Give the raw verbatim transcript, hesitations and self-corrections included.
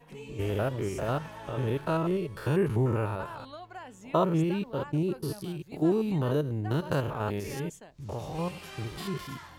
मेरा बेटा अमेरिका में घर ढूंढ रहा था Alô, Brasil, और मेरी está no ar o पत्नी programa उसकी Viva कोई Voz, मदद da न कर Bahia, पाने से Criança. बहुत दुखी थी।